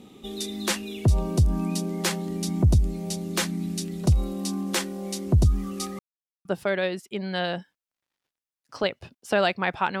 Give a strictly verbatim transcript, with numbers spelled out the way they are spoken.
The photos in the clip. So like my partner